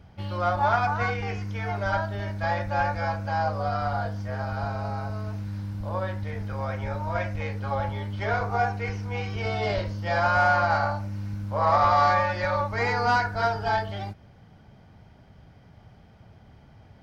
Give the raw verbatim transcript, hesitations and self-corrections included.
Зламати з кімнати, та й догадалася. Ой ти, доню, ой ти, доню, чого ти смієшся? Полюбила козаченька.